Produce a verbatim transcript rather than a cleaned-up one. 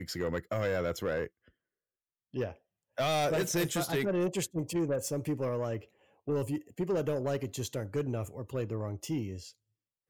weeks ago. I'm like, oh yeah, that's right. Yeah. Uh, but it's I, interesting. I find it interesting too that some people are like, well, if you people that don't like it just aren't good enough or played the wrong tees.